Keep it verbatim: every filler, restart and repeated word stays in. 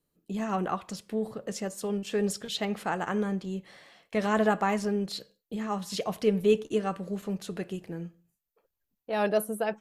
Ja, und auch das Buch ist jetzt so ein schönes Geschenk für alle anderen, die gerade dabei sind, ja, auf sich auf dem Weg ihrer Berufung zu begegnen. Ja, und das ist einfach